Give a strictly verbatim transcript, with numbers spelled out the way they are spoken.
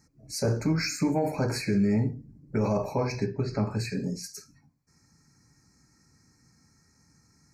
Sa touche souvent fractionnée le rapproche des post-impressionnistes.